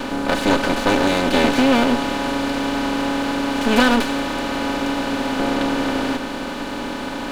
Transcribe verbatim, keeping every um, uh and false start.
I feel completely engaged. Mm-hmm. You gotta